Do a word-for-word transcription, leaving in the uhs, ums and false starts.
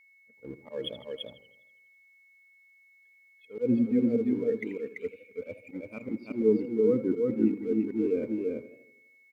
when the power's off. So what did you do? How do you work with S T? That happens to you over the pretty, pretty, uh,